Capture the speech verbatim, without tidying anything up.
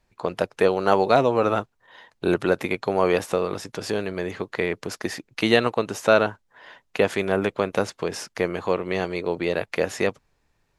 Contacté a un abogado, ¿verdad? Le platiqué cómo había estado la situación y me dijo que pues que, sí- que ya no contestara, que a final de cuentas pues que mejor mi amigo viera qué hacía